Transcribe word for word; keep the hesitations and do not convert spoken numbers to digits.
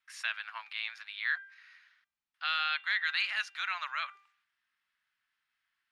seven home games in a year. Uh, Greg, are they as good on the road?